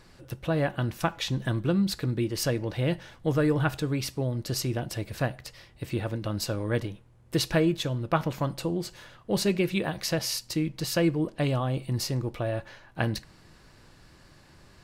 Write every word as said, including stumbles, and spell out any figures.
The player and faction emblems can be disabled here, although you'll have to respawn to see that take effect if you haven't done so already. This page on the Battlefront tools also gives you access to disable A I in single player and